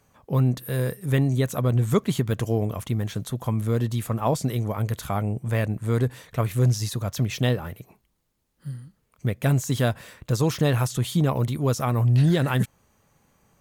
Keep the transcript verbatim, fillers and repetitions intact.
Und äh, wenn jetzt aber eine wirkliche Bedrohung auf die Menschen zukommen würde, die von außen irgendwo angetragen werden würde, glaube ich, würden sie sich sogar ziemlich schnell einigen. Hm. Ich bin mir ganz sicher, dass so schnell hast du China und die U S A noch nie an einem